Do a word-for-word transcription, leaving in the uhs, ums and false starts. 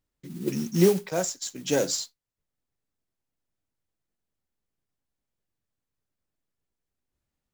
اليوم كلاسيكس في الجاز.